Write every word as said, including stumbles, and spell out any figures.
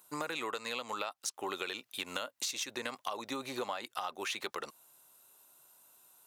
മ്യാൻമറിലുടനീളമുള്ള സ്കൂളുകളിൽ ഇന്ന് ശിശുദിനം ഔദ്യോഗികമായി ആഘോഷിക്കപ്പെടുന്നു.